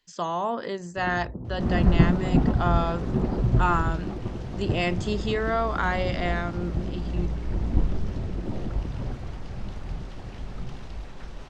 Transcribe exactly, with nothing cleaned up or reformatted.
Saw is that the dynamic of, um, the antihero, I am a hu